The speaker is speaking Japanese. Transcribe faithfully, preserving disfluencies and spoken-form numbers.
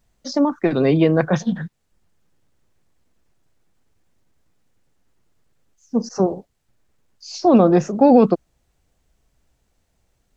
してますけどね、家の中で。そうそう。そうなんです。午後と、